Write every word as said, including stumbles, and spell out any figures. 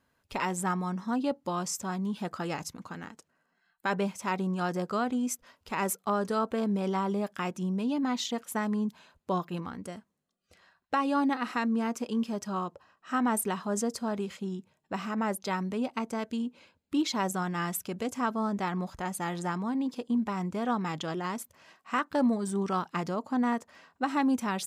که از زمانهای باستانی حکایت می‌کند و بهترین یادگاری است که از آداب ملل قدیمه مشرق زمین باقی مانده. بیان اهمیت این کتاب هم از لحاظ تاریخی و هم از جنبه ادبی بیش از آن است که بتوان در مختصر زمانی که این بنده را مجال است حق موضوع را ادا کند و همین ترس